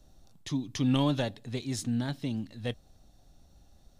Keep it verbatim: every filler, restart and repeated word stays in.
to, to know that there is nothing that